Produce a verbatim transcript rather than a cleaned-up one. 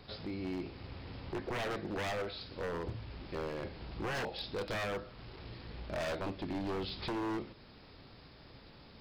the required wires or uh, ropes that are uh, going to be used to